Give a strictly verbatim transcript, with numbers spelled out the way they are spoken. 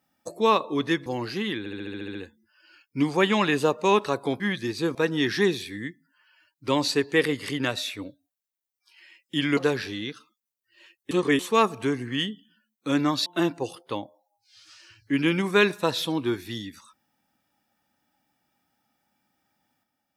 Pourquoi au début de l'Évangile, nous voyons les apôtres accompagner des accompagner Jésus dans ses pérégrinations. Ils le d'agir et reçoivent de lui un enseignement important, une nouvelle façon de vivre.